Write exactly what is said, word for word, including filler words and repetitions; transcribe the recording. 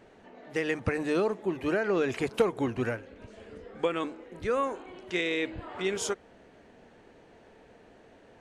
¿Del emprendedor cultural o del gestor cultural? Bueno, yo que pienso